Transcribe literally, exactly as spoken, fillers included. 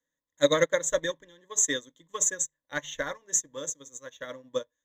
Agora eu quero saber a opinião de vocês. O que vocês acharam desse bus? Se vocês acharam um,